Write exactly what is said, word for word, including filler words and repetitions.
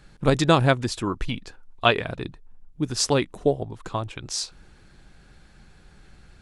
If I did not have this to repeat, I added, with a slight qualm of conscience.